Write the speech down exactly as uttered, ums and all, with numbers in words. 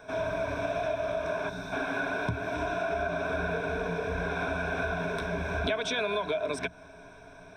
Я бы честно много разговаривал.